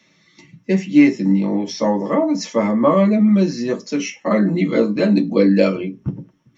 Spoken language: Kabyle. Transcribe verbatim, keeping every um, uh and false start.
Tafyirt-nni ur ssawḍeɣ ara ad tt-fehmeɣ alamma zziɣ-tt acḥal n yiberdan deg wallaɣ-iw.